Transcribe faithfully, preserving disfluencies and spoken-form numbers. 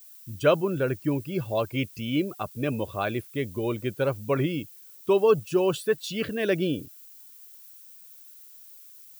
जब उन लड़कियों की हॉकी टीम अपने मुखालिफ के गोल की तरफ बढ़ी तो वो जोश से चीखने लगीं।